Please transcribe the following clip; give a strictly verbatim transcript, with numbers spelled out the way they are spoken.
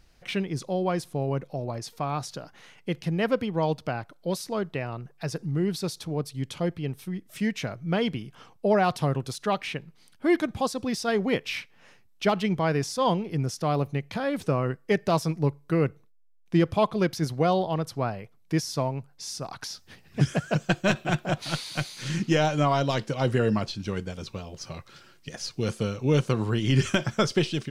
Action is always forward, always faster. It can never be rolled back or slowed down as it moves us towards a utopian f- future, maybe, or our total destruction. Who could possibly say which? Judging by this song, in the style of Nick Cave though, it doesn't look good. The apocalypse is well on its way. This song sucks. Yeah, no, I liked it. I very much enjoyed that as well. So yes, worth a worth a read, especially if